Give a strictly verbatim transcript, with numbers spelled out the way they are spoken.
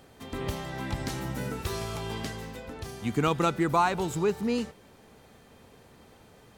You can open up your Bibles with me